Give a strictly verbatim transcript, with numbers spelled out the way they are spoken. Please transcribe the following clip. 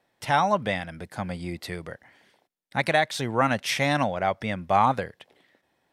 Taliban and become a YouTuber. I could actually run a channel without being bothered.